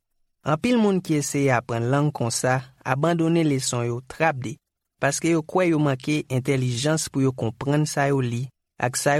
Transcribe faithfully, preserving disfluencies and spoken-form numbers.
En pile moun qui essaye apprendre langue comme ça, abandonner leçon yo trap de parce que yo croit yo manqué intelligence pour yo comprendre ça yo li ak ça